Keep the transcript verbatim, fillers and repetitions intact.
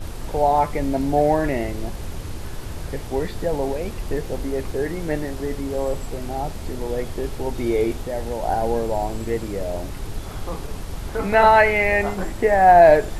o'clock in the morning. If we're still awake, this will be a thirty minute video. If we're not still awake, this will be a several hour long video. Nyan cat!